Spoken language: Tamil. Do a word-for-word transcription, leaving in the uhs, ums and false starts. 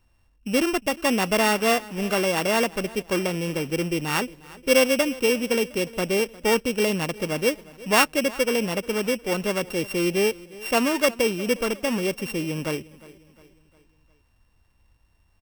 விரும்பத்தக்க நபராக உங்களை அடையாளப்படுத்திக் கொள்ள நீங்கள் விரும்பினால் பிறரிடம் கேள்விகளை கேட்பது, போட்டிகளை நடத்துவது, வாக்கெடுப்புகளை நடத்துவது போன்றவற்றை செய்து சமூகத்தை ஈடுபடுத்த முயற்சி செய்யுங்கள்.